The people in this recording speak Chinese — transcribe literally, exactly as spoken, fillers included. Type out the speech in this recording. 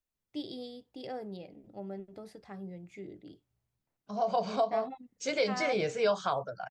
第一、第二年我们都是谈远距离，然后哦，其实远距离他也是有好的啦，